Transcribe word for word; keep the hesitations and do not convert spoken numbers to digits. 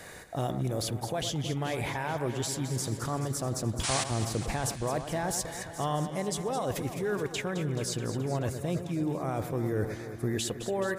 Um, you know, some questions you might have, or just even some comments on some po- on some past broadcasts. Um, and as well, if, if you're a returning listener, we want to thank you uh, for your for your support